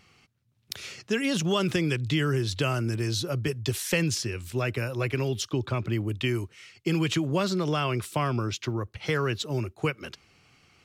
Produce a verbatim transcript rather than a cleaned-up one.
There is one thing that Deere has done that is a bit defensive, like a like an old school company would do, in which it wasn't allowing farmers to repair its own equipment.